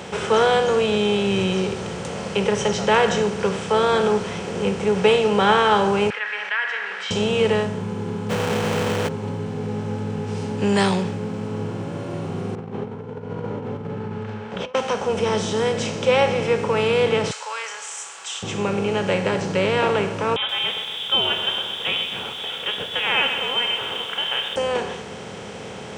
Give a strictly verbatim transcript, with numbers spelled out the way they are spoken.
profano e entre a santidade e o profano, entre o bem e o mal, entre a verdade e a mentira. Não. Quem está com um viajante, quer viver com ele as coisas de uma menina da idade dela e tal.